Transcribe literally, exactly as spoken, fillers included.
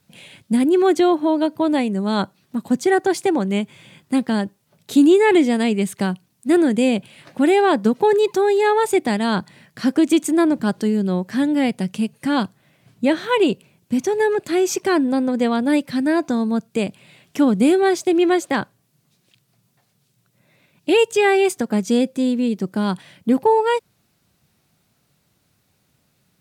何も情報が来ないのは、まあ、こちらとしてもね、なんか気になるじゃないですか。なので、これはどこに問い合わせたら確実なのかというのを考えた結果、やはりベトナム大使館なのではないかなと思って、今日電話してみました。エイチアイエス とか ジェイティービー とか旅行会